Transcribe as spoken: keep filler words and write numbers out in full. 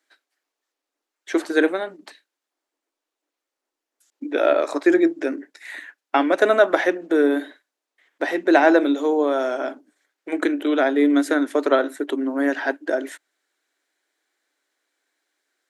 شفت ذا ريفننت؟ ده خطير جدا. عامة أنا بحب بحب العالم اللي هو ممكن تقول عليه مثلا الفترة ألف وتمنمية لحد ألف.